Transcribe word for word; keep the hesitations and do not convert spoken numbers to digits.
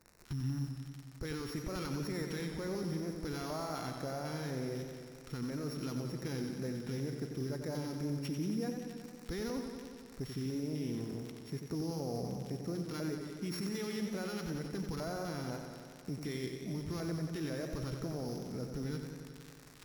Pero sí, para la música que trae el juego, yo me esperaba acá, eh, al menos la música del, del trailer que estuviera acá bien chidilla, pero pues sí, sí estuvo, sí estuvo entrable. Y sí le voy a entrar a la primera temporada, y que muy probablemente le vaya a pasar como las primeras